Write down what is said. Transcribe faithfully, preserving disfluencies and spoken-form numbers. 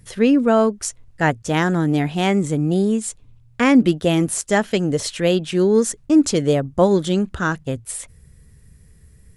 three rogues got down on their hands and knees and began stuffing the stray jewels into their bulging pockets.